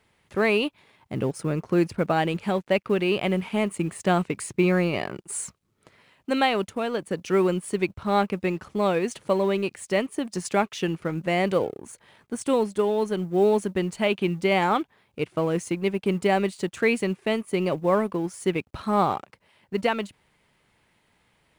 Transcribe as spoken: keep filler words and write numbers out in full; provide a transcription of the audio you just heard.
Three, and also includes providing health equity and enhancing staff experience. The male toilets at Drouin Civic Park have been closed following extensive destruction from vandals. The store's doors and walls have been taken down. It follows significant damage to trees and fencing at Warragul Civic Park. The damage